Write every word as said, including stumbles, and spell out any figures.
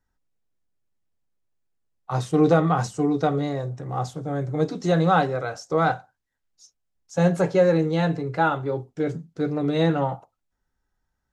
Assoluta- assolutamente, ma assolutamente, come tutti gli animali del resto, eh. Senza chiedere niente in cambio, o per, perlomeno